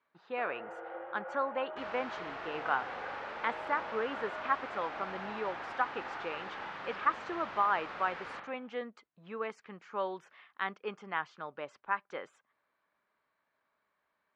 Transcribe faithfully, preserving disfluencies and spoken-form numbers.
hearings until they eventually gave up. As S A P raises capital from the New York Stock Exchange, it has to abide by the stringent U S controls and international best practice.